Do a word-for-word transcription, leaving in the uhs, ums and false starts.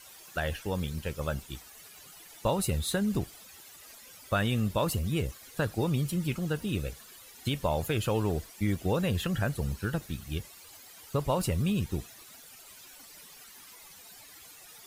来说明这个问题。保险深度反映保险业在国民经济中的地位及保费收入与国内生产总值的比和保险密度。